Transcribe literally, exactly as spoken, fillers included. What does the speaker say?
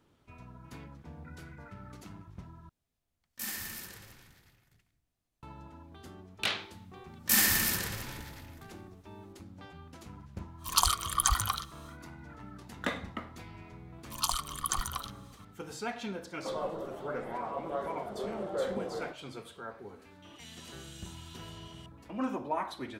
For the section that's going to support the threaded rod, I'm going to cut off two two-inch sections of scrap wood. And one of the blocks we just